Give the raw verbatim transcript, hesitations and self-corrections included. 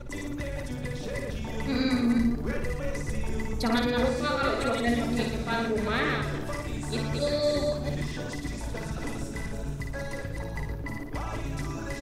Hmm. Jangan lupa kalau cuaca di depan rumah itu